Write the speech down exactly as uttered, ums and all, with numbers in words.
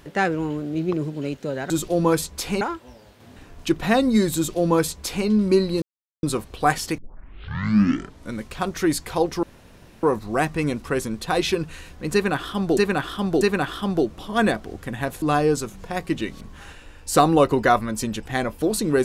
This is almost ten. Japan uses almost ten million tons of plastic, and the country's culture of wrapping and presentation means even a humble, even a humble, even a humble pineapple can have layers of packaging. Some local governments in Japan are forcing residents